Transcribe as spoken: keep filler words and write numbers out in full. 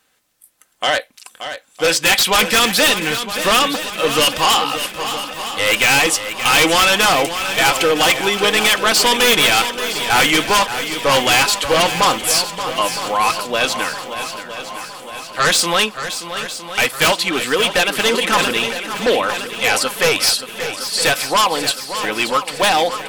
All right. All right. This next one comes in from The Pop. Hey guys, I want to know, after likely winning at WrestleMania, how you booked the last twelve months of Brock Lesnar. Personally, I felt he was really benefiting the company more as a face. Seth Rollins really worked well